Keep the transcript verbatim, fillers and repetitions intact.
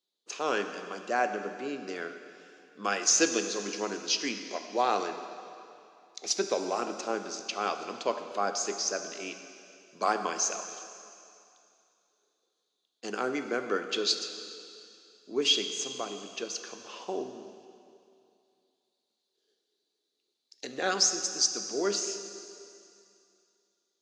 time, and my dad never being there, my siblings always running the street, but wilding. I spent a lot of time as a child, and I'm talking five, six, seven, eight, by myself. And I remember just wishing somebody would just come home. And now since this divorce,